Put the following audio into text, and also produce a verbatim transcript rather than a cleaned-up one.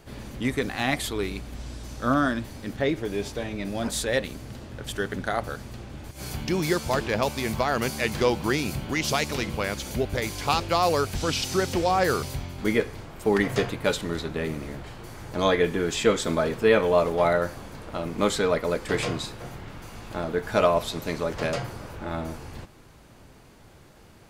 You can actually earn and pay for this thing in one setting of stripping copper. Do your part to help the environment and go green. Recycling plants will pay top dollar for stripped wire. We get forty, fifty customers a day in here. And all I got to do is show somebody, if they have a lot of wire, um, mostly like electricians, uh, their cutoffs and things like that. Uh,